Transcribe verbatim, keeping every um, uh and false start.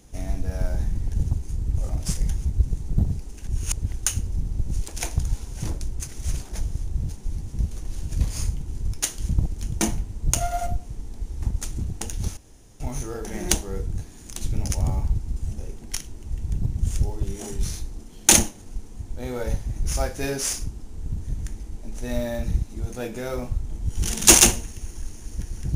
And uh, hold on a second. Went to Revenge Brook. It's been a while, like four years. Anyway, it's like this, and then you would let go.